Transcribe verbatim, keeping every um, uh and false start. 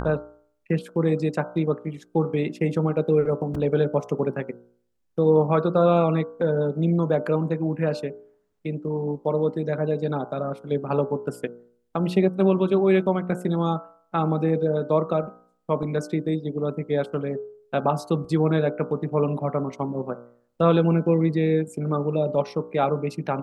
শেষ করে যে চাকরি বাকরি করবে সেই সময়টা তো এরকম লেভেলের কষ্ট করে থাকে। তো হয়তো তারা অনেক আহ, নিম্ন ব্যাকগ্রাউন্ড থেকে উঠে আসে, কিন্তু পরবর্তী দেখা যায় যে না, তারা আসলে ভালো করতেছে। আমি সেক্ষেত্রে বলবো যে ওই রকম একটা সিনেমা আমাদের আহ, দরকার সব ইন্ডাস্ট্রিতেই, যেগুলো থেকে আসলে আহ, বাস্তব জীবনের একটা প্রতিফলন ঘটানো সম্ভব হয়। তাহলে মনে করবি যে সিনেমাগুলো দর্শককে আরো বেশি টান